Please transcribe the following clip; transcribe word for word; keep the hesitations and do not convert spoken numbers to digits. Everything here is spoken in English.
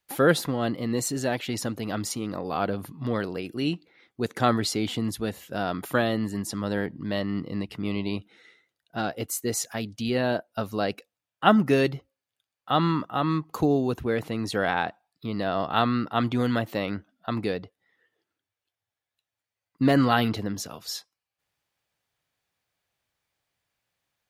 First one, and this is actually something I'm seeing a lot of more lately with conversations with um, friends and some other men in the community. Uh, it's this idea of like, I'm good. I'm I'm cool with where things are at. You know, I'm I'm doing my thing. I'm good. Men lying to themselves.